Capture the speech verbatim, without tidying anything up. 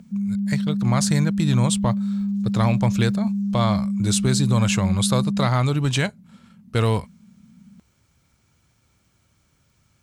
eigenlijk más gente pedidos para para traer un panfleto para después de donación. No estaba trabajando de budget, pero